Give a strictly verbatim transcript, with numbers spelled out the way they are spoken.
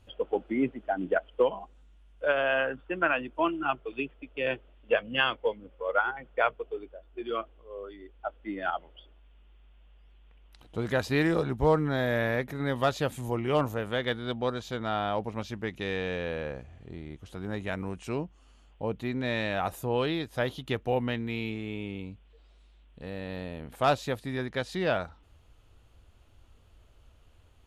στοχοποιήθηκαν γι' αυτό. Ε, σήμερα λοιπόν αποδείχθηκε για μια ακόμη φορά και από το δικαστήριο ε, αυτή η άποψη. Το δικαστήριο λοιπόν έκρινε βάσει αμφιβολιών βέβαια, γιατί δεν μπόρεσε να, όπως μας είπε και η Κωνσταντίνα Γιαννούτσου, ότι είναι αθώη. Θα έχει και επόμενη ε, φάση αυτή η διαδικασία.